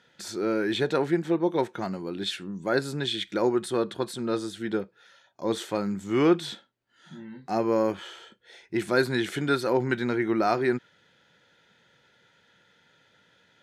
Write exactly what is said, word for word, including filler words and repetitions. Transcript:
äh, ich hätte auf jeden Fall Bock auf Karneval. Ich weiß es nicht. Ich glaube zwar trotzdem, dass es wieder ausfallen wird, mhm. aber ich weiß nicht. Ich finde es auch mit den Regularien